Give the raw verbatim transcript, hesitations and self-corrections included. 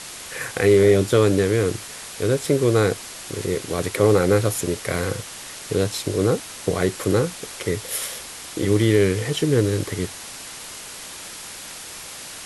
아니, 왜 여쭤봤냐면, 여자친구나, 이제 뭐 아직 결혼 안 하셨으니까, 여자친구나, 뭐 와이프나, 이렇게 요리를 해주면은 되게